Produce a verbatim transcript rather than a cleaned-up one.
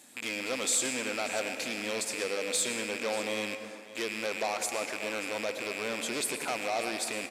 games. I'm assuming they're not having team meals together. I'm assuming they're going in, getting their box lunch or dinner and going back to the room. So just the camaraderie standpoint.